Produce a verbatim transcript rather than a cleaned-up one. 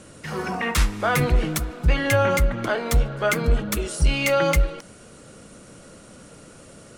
Mommy, below, I need mommy, you see you.